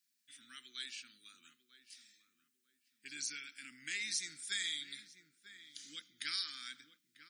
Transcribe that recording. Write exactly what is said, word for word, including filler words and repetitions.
from Revelation eleven. It is a, an amazing thing what God